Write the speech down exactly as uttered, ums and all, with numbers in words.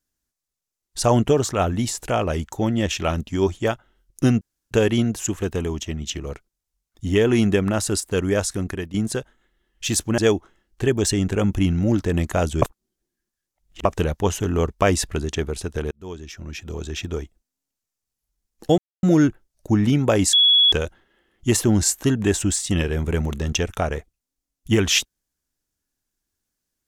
S-au întors la Listra, la Iconia și la Antiohia, întărind sufletele ucenicilor. El îi îndemna să stăruiască în credință și spunea: Zeu, trebuie să intrăm prin multe necazuri. Faptele Apostolilor paisprezece, versetele douăzeci și unu și douăzeci și doi. Omul cu limba ispită este un stâlp de susținere în vremuri de încercare. El știe